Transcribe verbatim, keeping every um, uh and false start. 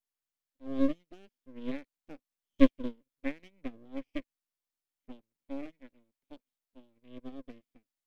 Leaders reacted swiftly, banning the warship from calling at our ports or naval bases.